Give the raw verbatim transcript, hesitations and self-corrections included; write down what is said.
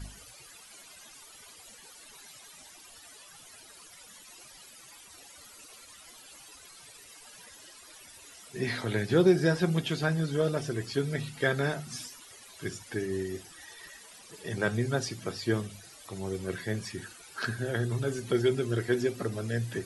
Híjole, yo desde hace muchos años veo a la selección mexicana este, en la misma situación, como de emergencia, en una situación de emergencia permanente.